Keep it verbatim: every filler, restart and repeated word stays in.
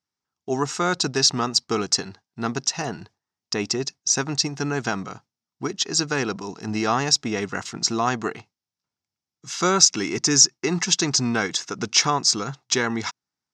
or refer to this month's bulletin, number ten, dated seventeenth of November, which is available in the I S B A Reference Library. Firstly, it is interesting to note that the Chancellor, Jeremy